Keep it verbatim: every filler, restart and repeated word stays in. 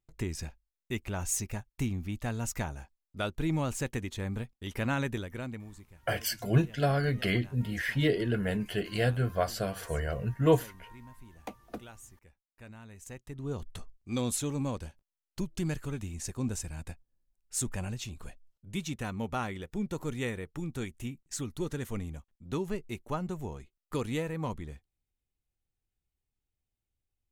attesa e classica ti invita alla Scala. Dal primo al sette dicembre il canale della grande musica. Als Grundlage gelten die vier Elemente Erde, Wasser, Feuer und Luft. Classica, canale settecentoventotto. Non solo moda, tutti i mercoledì in seconda serata su Canale cinque. Digita mobile punto corriere punto it sul tuo telefonino, dove e quando vuoi. Corriere Mobile.